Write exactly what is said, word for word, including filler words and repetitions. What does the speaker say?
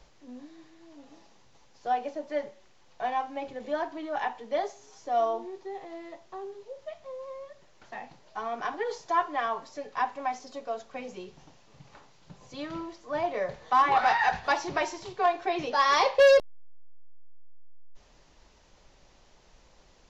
So I guess that's it. And I'll be making a vlog video after this. So sorry. Um, I'm gonna stop now since after my sister goes crazy. See you later. Bye. my, my, my sister's going crazy. Bye.